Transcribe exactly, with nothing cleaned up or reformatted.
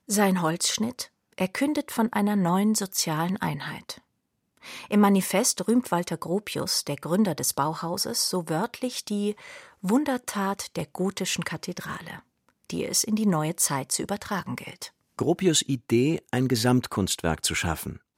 Sein Holzschnitt, er kündet von einer neuen sozialen Einheit. Im Manifest rühmt Walter Gropius, der Gründer des Bauhauses, so wörtlich die Wundertat der gotischen Kathedrale, die es in die neue Zeit zu übertragen gilt. Gropius' Idee, ein Gesamtkunstwerk zu schaffen,